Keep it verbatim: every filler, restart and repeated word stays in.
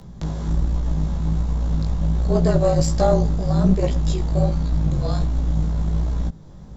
Кодовая сталь Ламберт Тикон два.